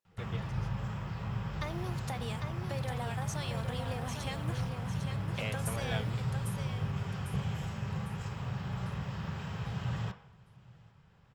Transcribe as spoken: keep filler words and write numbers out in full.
¿Qué piensas? A mí me gustaría, pero la verdad soy horrible bailando. Eh, somos la... Entonces, entonces